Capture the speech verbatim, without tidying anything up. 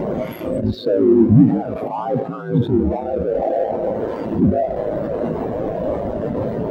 And so you have five times the Bible.